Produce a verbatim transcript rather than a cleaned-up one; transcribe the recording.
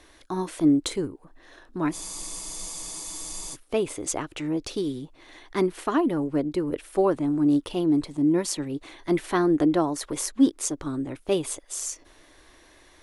Often, too, Martha faces after a tea, and Fido would do it for them when he came into the nursery and found the dolls with sweets upon their faces.